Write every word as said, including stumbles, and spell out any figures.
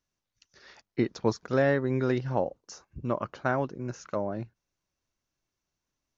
It was glaringly hot; not a cloud in the sky.